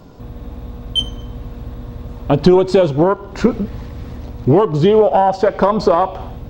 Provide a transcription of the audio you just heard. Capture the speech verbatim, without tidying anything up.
until it says work, work zero offset comes up.